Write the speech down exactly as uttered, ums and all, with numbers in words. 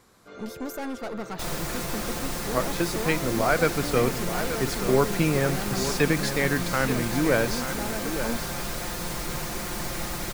Ich muss sagen, ich war überrascht. Participate in the live episode. It's four p.m. Pacific Standard Time in the U S